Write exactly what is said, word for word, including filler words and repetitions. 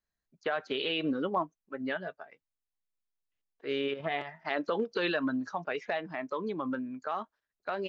cho chị em nữa đúng không, mình nhớ là vậy. Thì Hà, Hà Anh Tuấn tuy là mình không phải fan Hà Anh Tuấn nhưng mà mình có có nghe